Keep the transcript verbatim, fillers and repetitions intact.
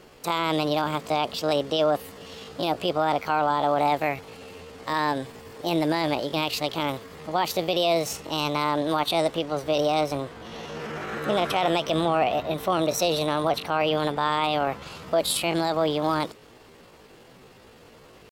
time, and you don't have to actually deal with, you know, people at a car lot or whatever um, in the moment. You can actually kind of watch the videos and um, watch other people's videos and, you know, try to make a more informed decision on which car you want to buy or which trim level you want.